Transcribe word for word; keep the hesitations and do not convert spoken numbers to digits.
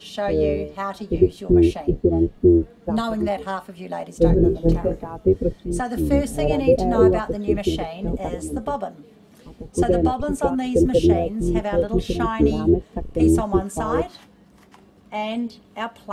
show you how to use your machine, knowing that half of you ladies don't live in Tauranga. So the first thing you need to know about the new machine is the bobbin. So the bobbins on these machines have our little shiny piece on one side and our plate